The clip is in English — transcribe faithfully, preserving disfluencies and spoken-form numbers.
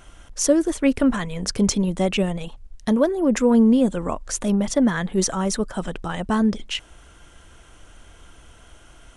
So the three companions continued their journey, and when they were drawing near the rocks, they met a man whose eyes were covered by a bandage.